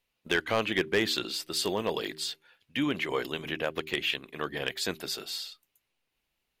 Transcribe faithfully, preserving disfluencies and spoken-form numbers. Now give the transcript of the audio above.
Their conjugate bases, the selenolates, do enjoy limited application in organic synthesis.